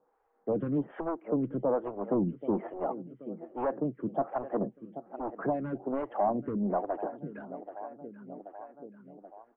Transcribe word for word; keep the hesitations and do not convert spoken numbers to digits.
여전히 이십 킬로미터 떨어진 곳에 위치해 있으며 이 같은 교착 상태는 우크라이나 군의 저항 때문이라고 밝혔습니다.